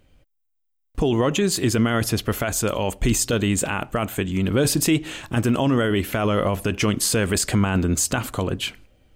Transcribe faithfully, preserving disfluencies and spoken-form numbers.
Paul Rogers is Emeritus Professor of Peace Studies at Bradford University and an Honorary Fellow of the Joint Service Command and Staff College.